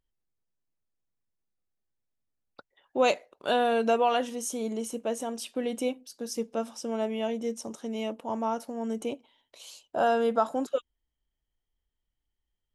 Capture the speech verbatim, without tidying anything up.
Ouais, heu, d'abord là, je vais essayer de laisser passer un petit peu l'été, parce que c'est pas forcément la meilleure idée de s'entraîner, heu, pour un marathon en été. Heu, mais par contre